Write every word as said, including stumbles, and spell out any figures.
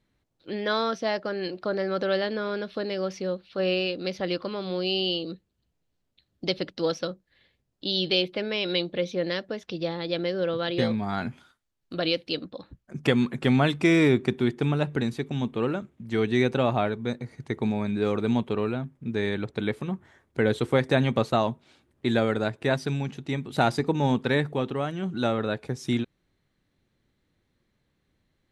No, o sea, con, con el Motorola no, no fue negocio, fue, me salió como muy defectuoso. Y de este me, me impresiona pues que ya, ya me duró Qué varios, mal. varios tiempo. Qué, m- qué mal que, que tuviste mala experiencia con Motorola. Yo llegué a trabajar ve- este, como vendedor de Motorola de los teléfonos, pero eso fue este año pasado. Y la verdad es que hace mucho tiempo, o sea, hace como tres cuatro años, la verdad es que sí